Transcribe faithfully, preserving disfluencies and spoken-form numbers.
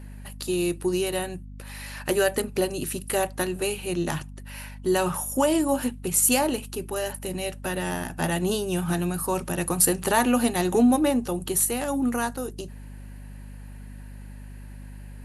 que pudieran ayudarte en planificar tal vez en las, los juegos especiales que puedas tener para, para niños, a lo mejor para concentrarlos en algún momento, aunque sea un rato, y